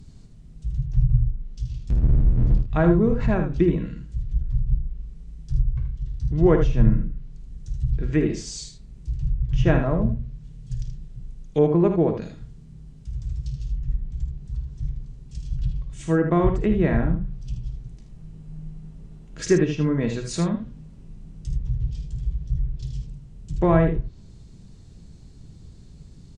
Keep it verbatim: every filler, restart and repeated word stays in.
I will have been watching this channel около года. For about a year. К следующему месяцу. By